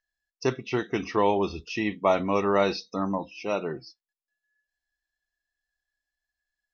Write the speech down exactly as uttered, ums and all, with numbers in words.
Temperature control was achieved by motorized thermal shutters.